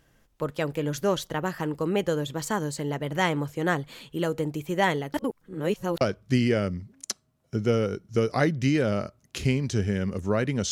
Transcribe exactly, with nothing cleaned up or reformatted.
Porque aunque los dos trabajan con métodos basados en la verdad emocional y la autenticidad en la no hizo. But the um, the the idea came to him of writing a